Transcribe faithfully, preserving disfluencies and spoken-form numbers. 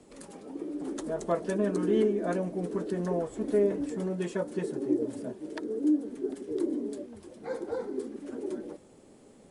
Iar partenerul ei are un concurs de nouă sute și unul de șapte sute.